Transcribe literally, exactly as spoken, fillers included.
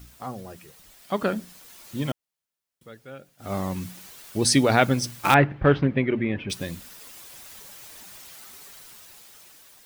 I don't like it. Okay. You know, respect that. Um, we'll see what happens. I personally think it'll be interesting.